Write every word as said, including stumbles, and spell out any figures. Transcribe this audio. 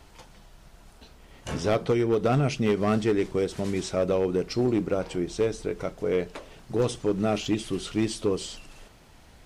Zato i ovo današnje evanđelje koje smo mi sada ovdje čuli, braćo i sestre, kako je Gospod naš Isus Hristos